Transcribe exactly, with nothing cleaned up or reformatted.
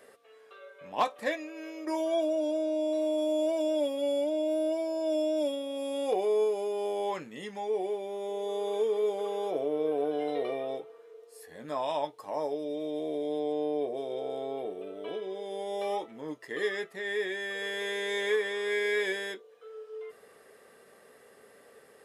마텐로 니모 세나카오 무케테